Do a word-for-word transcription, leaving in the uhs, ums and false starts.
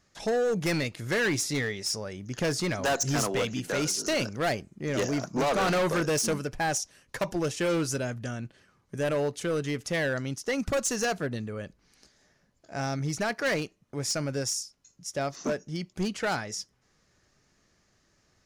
whole gimmick very seriously because, you know, That's he's babyface Sting, right? You know, yeah, we've, we've gone it, over but... this over the past couple of shows that I've done with that old Trilogy of Terror. I mean, Sting puts his effort into it. Um, he's not great with some of this stuff, but he he tries.